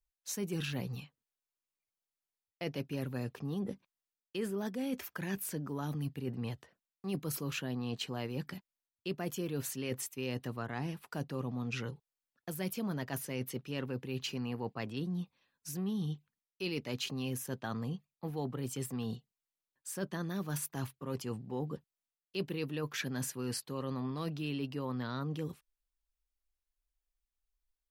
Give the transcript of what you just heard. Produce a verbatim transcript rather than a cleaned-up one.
Содержание. Эта первая книга излагает вкратце главный предмет — непослушание человека и потерю вследствие этого рая, в котором он жил. Затем она касается первой причины его падения — змеи, или точнее сатаны в образе змеи. Сатана, восстав против Бога и привлекши на свою сторону многие легионы ангелов,